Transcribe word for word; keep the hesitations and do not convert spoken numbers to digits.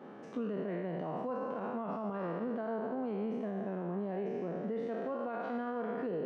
Scuze, a fost, acum s-au mai văzut, dar cum există în România riscul? Deci se pot vaccina oricând.